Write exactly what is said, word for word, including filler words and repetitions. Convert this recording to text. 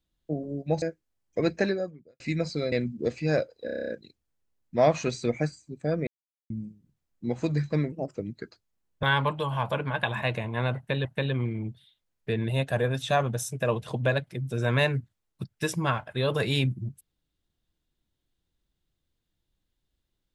ومصر. فبالتالي بقى بيبقى في مثلا، يعني بيبقى فيها يعني، ما اعرفش بس بحس فاهم يعني المفروض نهتم بيها اكتر من كده. انا برضو هعترض معاك على حاجه، يعني انا بتكلم بتكلم بان هي كرياضه شعب، بس انت لو تاخد بالك انت زمان كنت تسمع رياضه ايه